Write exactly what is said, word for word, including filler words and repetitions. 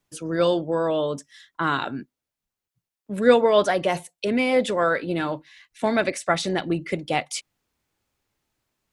real world, um, real world, I guess, image or, you know, form of expression that we could get to.